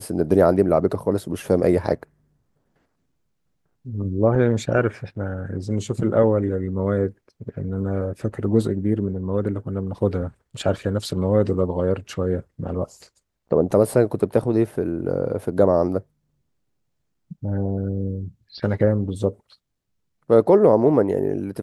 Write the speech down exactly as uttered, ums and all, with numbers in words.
ان الدنيا عندي ملعبكه خالص ومش فاهم اي حاجه. والله مش عارف، احنا عايزين نشوف الأول المواد، لأن أنا فاكر جزء كبير من المواد اللي كنا بناخدها، مش عارف هي نفس المواد ولا اتغيرت شوية مع الوقت. طب انت مثلا كنت بتاخد ايه في ال- في الجامعه عندك؟ آه، سنة كام بالظبط؟ كله عموما يعني اللي